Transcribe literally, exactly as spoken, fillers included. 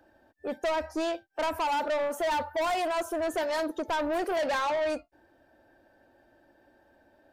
E tô aqui para falar para você, apoie nosso financiamento que tá muito legal e